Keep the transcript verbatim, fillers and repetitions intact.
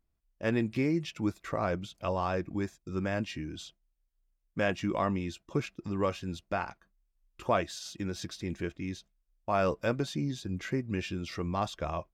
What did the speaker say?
and engaged with tribes allied with the Manchus. Manchu armies pushed the Russians back twice in the sixteen fifties, while embassies and trade missions from Moscow